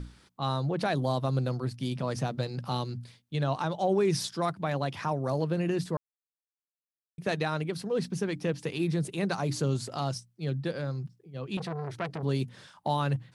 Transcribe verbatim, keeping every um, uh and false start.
um, which I love. I'm a numbers geek, always have been. Um, you know, I'm always struck by like how relevant it is to our that down and give some really specific tips to agents and to I S Os, uh, you know, d- um, you know, each respectively on